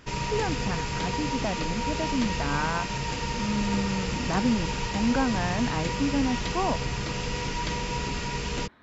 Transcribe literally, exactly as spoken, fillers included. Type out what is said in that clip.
수년차 아기 기다리는 새벽입니다. 음, 나비님 건강한 아이 생산하시고